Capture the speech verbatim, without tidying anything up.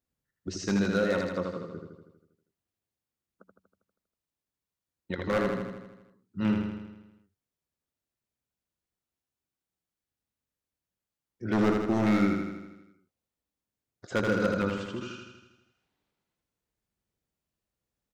بالسن ده ينتفض كده. يقارب. مم. ليفربول. تصدق لا ده ما شفتوش.